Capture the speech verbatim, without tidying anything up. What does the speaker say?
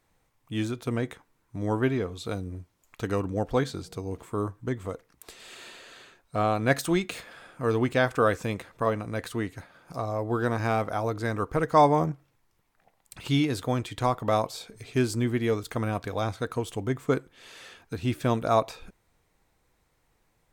use it to make more videos and to go to more places to look for Bigfoot. Uh, next week, or the week after, I think, probably not next week, uh, we're going to have Alexander Pedikov on. He is going to talk about his new video that's coming out, the Alaska Coastal Bigfoot, that he filmed out